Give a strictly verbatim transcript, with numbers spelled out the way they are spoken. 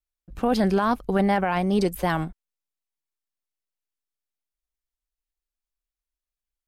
Support and love whenever I needed them.